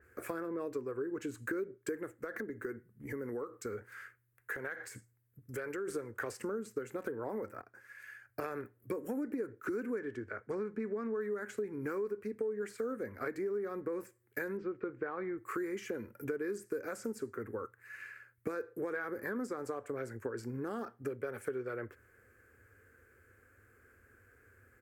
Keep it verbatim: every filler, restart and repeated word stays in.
a final mile delivery, which is good, dignif- that can be good human work to connect vendors and customers. There's nothing wrong with that. Um, but what would be a good way to do that? Well, it would be one where you actually know the people you're serving, ideally on both ends of the value creation that is the essence of good work. But what Amazon's optimizing for is not the benefit of that employee.